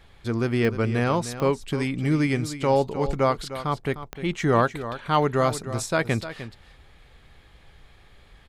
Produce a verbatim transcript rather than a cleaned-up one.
Olivia Bonnell spoke to the newly installed Orthodox Coptic Patriarch Tawadros the Second